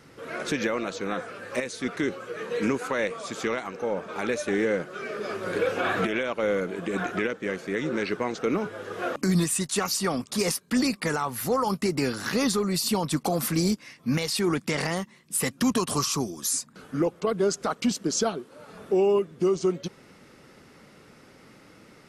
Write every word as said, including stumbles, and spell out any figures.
ce dialogue national, est-ce que nos frères se seraient encore à l'extérieur de leur, de, de leur périphérie? Mais je pense que non. Une situation qui explique la volonté de résolution du conflit, mais sur le terrain, c'est tout autre chose. L'octroi d'un statut spécial aux deux zones